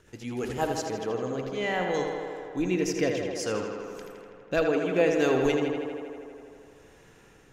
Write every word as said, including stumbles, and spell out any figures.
that you wouldn't have a schedule. And I'm like, yeah, well, we need a schedule. So that way you guys know when